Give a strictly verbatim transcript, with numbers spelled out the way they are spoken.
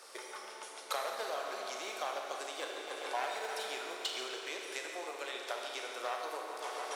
கடந்த ஆண்டு இதே காலப்பகுதியில் ஆயிரத்தி இருநூற்றி ஏழு பேர் தெருவோரங்களில் தங்கியிருந்ததாகவும்